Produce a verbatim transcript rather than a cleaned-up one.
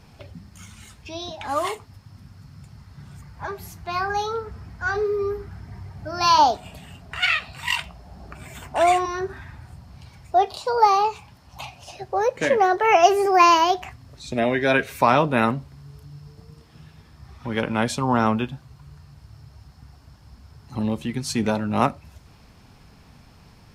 G O. I'm spelling um leg. Um, which leg? Which okay. number is leg? So now we got it filed down. We got it nice and rounded. I don't know if you can see that or not.